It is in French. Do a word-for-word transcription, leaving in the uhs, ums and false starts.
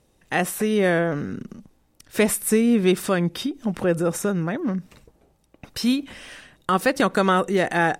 assez euh, festive et funky, on pourrait dire ça de même. Puis, en fait, ils ont commencé, à,